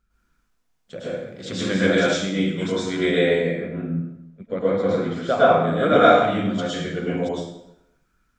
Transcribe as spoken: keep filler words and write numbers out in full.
Cioè, è semplicemente accidenti di costruire un- qualcosa di più stabile. Allora io immagino che dobbiamo